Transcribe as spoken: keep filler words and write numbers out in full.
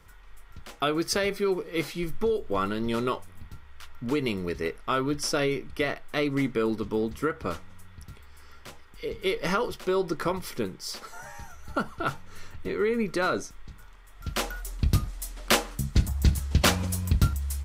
I would say if you're if you've bought one and you're not winning with it, I would say get a rebuildable dripper. It, it helps build the confidence. It really does.